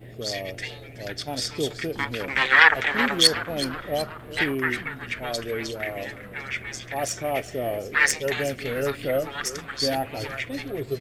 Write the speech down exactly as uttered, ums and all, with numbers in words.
uh, uh, kind of still sitting here. I flew the airplane up to uh, the uh, Oshkosh uh, Air Bench Air Show. Jack, I think it was the